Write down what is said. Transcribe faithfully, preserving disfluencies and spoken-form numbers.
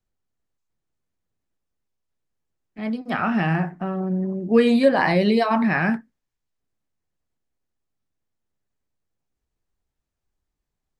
Hai đứa nhỏ hả? Ờ, Quy với lại Leon hả?